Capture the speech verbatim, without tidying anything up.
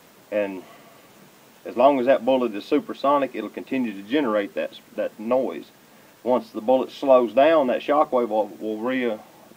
and as long as that bullet is supersonic, it'll continue to generate that that noise. Once the bullet slows down, that shock wave will, will re